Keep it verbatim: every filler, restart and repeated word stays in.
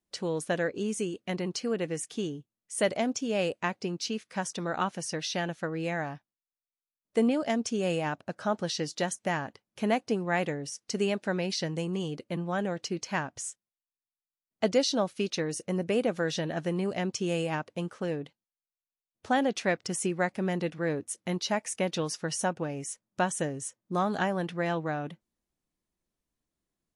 Tools that are easy and intuitive is key, said M T A Acting Chief Customer Officer Shanna Ferreira. The new M T A app accomplishes just that, connecting riders to the information they need in one or two taps. Additional features in the beta version of the new M T A app include: plan a trip to see recommended routes and check schedules for subways, buses, Long Island Railroad,